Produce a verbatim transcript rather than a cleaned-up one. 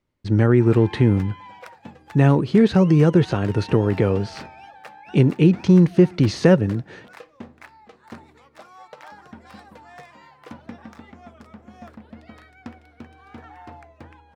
merry little tune. Now, here's how the other side of the story goes. In eighteen fifty-seven,